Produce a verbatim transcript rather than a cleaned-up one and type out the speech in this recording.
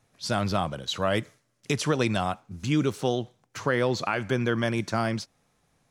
Sounds ominous, right? It's really not. Beautiful trails. I've been there many times.